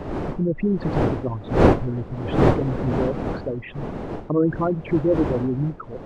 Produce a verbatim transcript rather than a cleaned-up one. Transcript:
We refuse to take advantage of the conditions going from the work station and are inclined to treat everybody as equal.